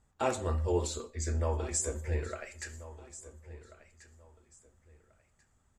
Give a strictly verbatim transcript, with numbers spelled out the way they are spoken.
Arsman also is a novelist and playwright.